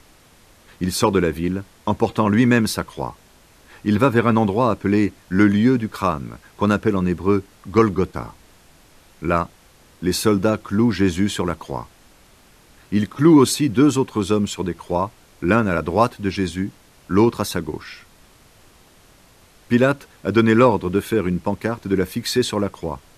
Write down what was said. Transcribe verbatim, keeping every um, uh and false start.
Il sort de la ville, emportant lui-même sa croix. Il va vers un endroit appelé le lieu du crâne, qu'on appelle en hébreu Golgotha. Là, les soldats clouent Jésus sur la croix. Ils clouent aussi deux autres hommes sur des croix, l'un à la droite de Jésus, l'autre à sa gauche. Pilate a donné l'ordre de faire une pancarte et de la fixer sur la croix,